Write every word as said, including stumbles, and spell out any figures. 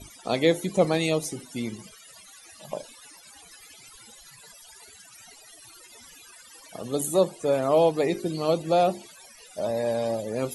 انا جايب فيه تمانية وستين اهو بالظبط. يعني هو بقية المواد بقى آه يعني